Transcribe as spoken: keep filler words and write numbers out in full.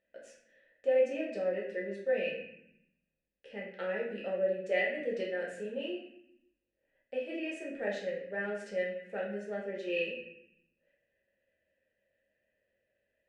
The idea darted through his brain. Can I be already dead that they did not see me? A hideous impression roused him from his lethargy.